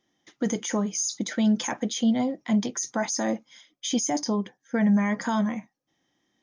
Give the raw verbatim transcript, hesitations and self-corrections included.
With a choice between cappuccino and espresso, she settled for an Americano.